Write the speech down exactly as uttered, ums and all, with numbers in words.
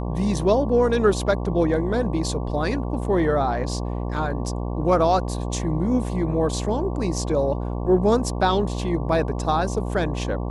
these well-born and respectable young men be so pliant before your eyes, and what ought to move you more strongly still, were once bound to you by the ties of friendship.